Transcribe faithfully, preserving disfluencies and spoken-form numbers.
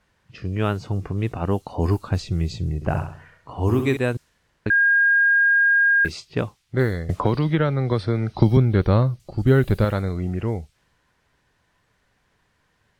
중요한 성품이 바로 거룩하심이십니다. 거룩에 대한 계시죠? 네, 거룩이라는 것은 구분되다, 구별되다라는 의미로